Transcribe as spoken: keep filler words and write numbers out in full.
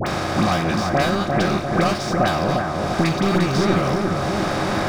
minus L two plus L, including zero.